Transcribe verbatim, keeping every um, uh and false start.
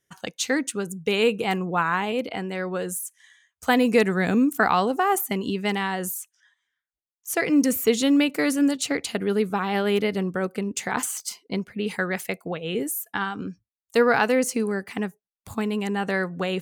Catholic Church was big and wide, and there was plenty good room for all of us. And even as certain decision makers in the church had really violated and broken trust in pretty horrific ways, um, there were others who were kind of pointing another way